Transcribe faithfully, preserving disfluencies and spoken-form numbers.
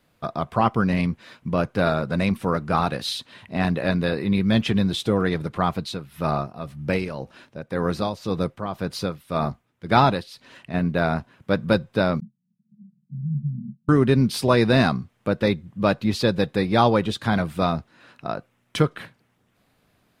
a proper name, but uh, the name for a goddess. And and, the, and you mentioned in the story of the prophets of uh, of Baal that there was also the prophets of uh, the goddess. And uh, but but um, Drew didn't slay them, but they but you said that the Yahweh just kind of uh, uh, took